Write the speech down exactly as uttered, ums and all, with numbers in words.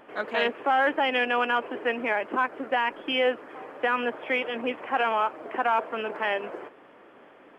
Okay. And as far as I know, no one else is in here. I talked to Zach. He is down the street, and he's cut off, cut off from the pen.